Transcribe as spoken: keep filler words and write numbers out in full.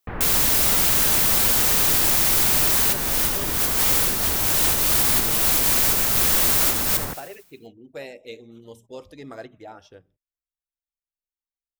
Fare perché comunque è uno sport che magari ti piace.